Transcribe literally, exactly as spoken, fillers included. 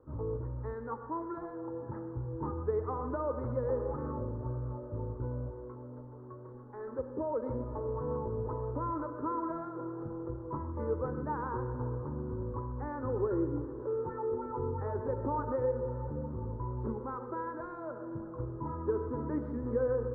And the homeless, they all know me, yeah. And the police on the corner give a knife and a wave as they point me to my final destination, yeah.